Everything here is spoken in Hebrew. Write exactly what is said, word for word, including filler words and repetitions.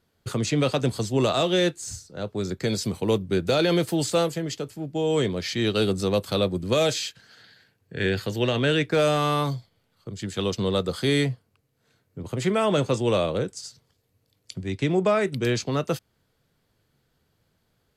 ב-חמישים ואחת הם חזרו לארץ, היה פה איזה כנס מחולות בדליה מפורסם שהם השתתפו פה, עם השיר ארץ זבת חלב ודבש. חזרו לאמריקה, חמישים ושלוש נולד אחי, וב-חמישים וארבע הם חזרו לארץ, והקימו בית בשכונת